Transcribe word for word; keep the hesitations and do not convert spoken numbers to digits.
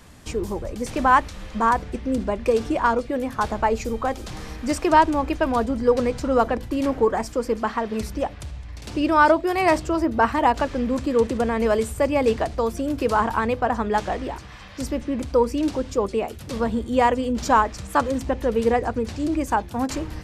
शुरू हो गए, जिसके बाद बात इतनी बढ़ गई कि आरोपियों ने हाथापाई शुरू कर दी, जिसके बाद मौके पर मौजूद लोगों ने छुड़वाकर तीनों को रेस्टोरेंट से बाहर भेज दिया। तीनों आरोपियों ने रेस्टोरेंट से बाहर आकर तंदूर की रोटी बनाने वाली सरिया लेकर तौसीम के बाहर आने पर हमला कर दिया, जिसमें पीड़ित तौसीम को चोटें आई। वहीं ERV in charge sub inspector Vigraj अपनी टीम के साथ पहुंचे